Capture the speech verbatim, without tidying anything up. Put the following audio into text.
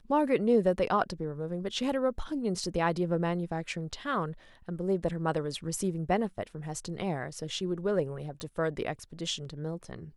Margaret knew that they ought to be removing, but she had a repugnance to the idea of a manufacturing town, and believed that her mother was receiving benefit from Heston Air, so she would willingly have deferred the expedition to Milton.